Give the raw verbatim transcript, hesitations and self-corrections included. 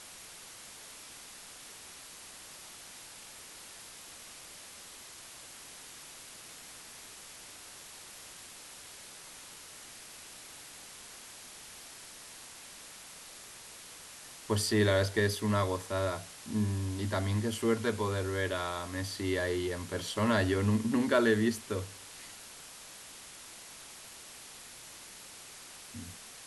Pues sí, la verdad es que es una gozada. Mm, Y también qué suerte poder ver a Messi ahí en persona. Yo nu- nunca le he visto.